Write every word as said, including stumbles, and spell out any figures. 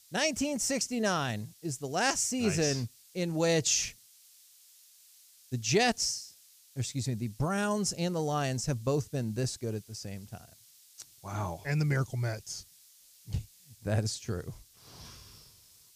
nineteen sixty-nine is the last season nice. in which the Jets, or excuse me, the Browns and the Lions have both been this good at the same time. Wow. And the Miracle Mets. That is true.